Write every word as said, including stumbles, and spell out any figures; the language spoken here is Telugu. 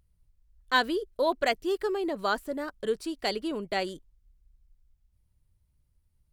అవి ఓ ప్రత్యేకమైన వాసన, రుచి కలిగి ఉంటాయి.